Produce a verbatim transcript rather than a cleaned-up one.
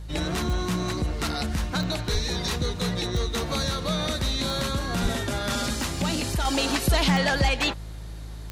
When he saw me, he said, hello, lady.